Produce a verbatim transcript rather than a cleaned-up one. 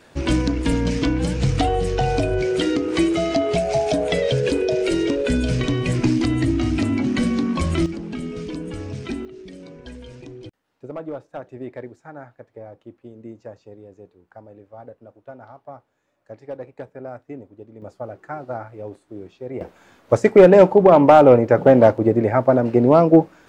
Mtazamaji wa Star T V, karibu sana katika kipindi cha sheria zetu. Kama ilivyo ada, tunakutana hapa katika dakika thelathini kujadili masuala kadha ya usuyo sheria. Kwa siku ya leo kubwa ambalo nitakwenda kujadili hapa na mgeni wangu